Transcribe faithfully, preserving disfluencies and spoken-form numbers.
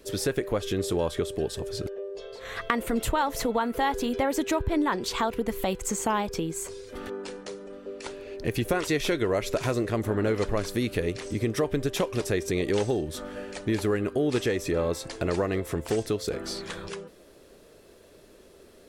Specific questions to ask your sports officers. And from twelve till one thirty, there is a drop-in lunch held with the Faith Societies. If you fancy a sugar rush that hasn't come from an overpriced V K, you can drop into chocolate tasting at your halls. These are in all the J C Rs and are running from four till six.